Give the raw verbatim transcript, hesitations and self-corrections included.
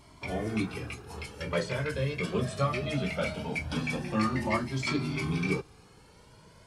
all weekend. And by Saturday, the Woodstock Music Festival was the third largest city in New York.